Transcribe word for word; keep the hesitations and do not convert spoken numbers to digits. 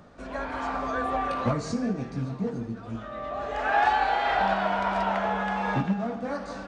by singing it together with me. Would you like that?